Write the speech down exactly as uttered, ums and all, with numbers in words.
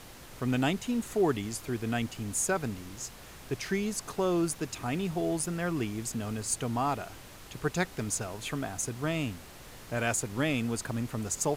From the nineteen forties through the nineteen seventies, the trees closed the tiny holes in their leaves known as stomata to protect themselves from acid rain. That acid rain was coming from the sulfur